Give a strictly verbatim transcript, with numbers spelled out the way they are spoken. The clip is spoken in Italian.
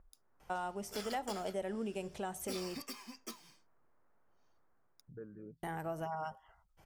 questo telefono ed era l'unica in classe limite. Bellissimo. È una cosa